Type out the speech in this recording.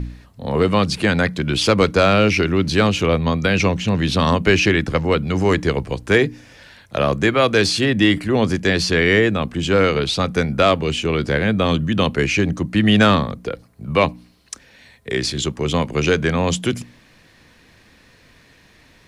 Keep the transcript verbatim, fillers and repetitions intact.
ont revendiqué un acte de sabotage. L'audience sur la demande d'injonction visant à empêcher les travaux a de nouveau été reportée. Alors, des barres d'acier et des clous ont été insérés dans plusieurs centaines d'arbres sur le terrain dans le but d'empêcher une coupe imminente. Bon. Et ces opposants au projet dénoncent toutes